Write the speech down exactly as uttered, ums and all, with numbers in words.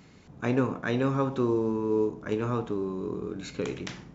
I know I know how to I know how to describe already